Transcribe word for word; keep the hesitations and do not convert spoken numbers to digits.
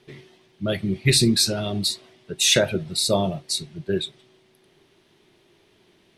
making hissing sounds that shattered the silence of the desert.